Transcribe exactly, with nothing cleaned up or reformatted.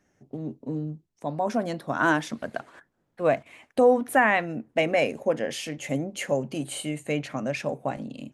嗯嗯，防暴少年团啊什么的，对，都在北美或者是全球地区非常的受欢迎。